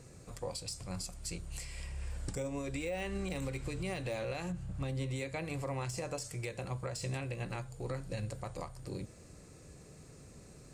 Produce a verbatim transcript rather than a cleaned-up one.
proses transaksi. Kemudian yang berikutnya adalah menyediakan informasi atas kegiatan operasional dengan akurat dan tepat waktu.